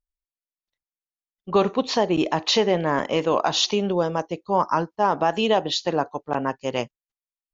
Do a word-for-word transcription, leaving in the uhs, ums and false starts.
Gorputzari atsedena edo astindua emateko alta badira bestelako planak ere.